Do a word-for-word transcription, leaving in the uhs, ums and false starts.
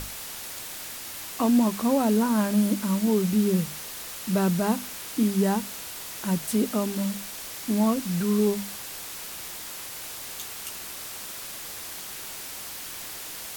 Ọmọ kan wà láàárín àwọn òbí rẹ̀, bàbá, ìyá àti ọmọ. Wọ́n dúró.